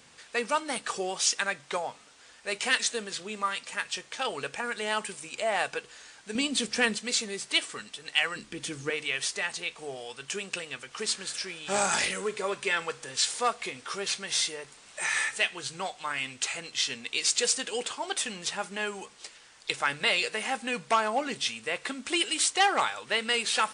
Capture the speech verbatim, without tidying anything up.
They run their course and are gone. They catch them as we might catch a coal, apparently out of the air, but the means of transmission is different. An errant bit of radio static, or the twinkling of a Christmas tree. Ah, here we go again with this fucking Christmas shit. That was not my intention. It's just that automatons have no... If I may, they have no biology. They're completely sterile. They may suffer